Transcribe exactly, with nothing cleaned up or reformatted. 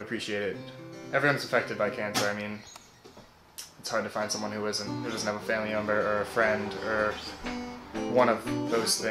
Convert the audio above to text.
appreciate it. Everyone's affected by cancer. I mean, it's hard to find someone who isn't, who doesn't have a family member or a friend or one of those things.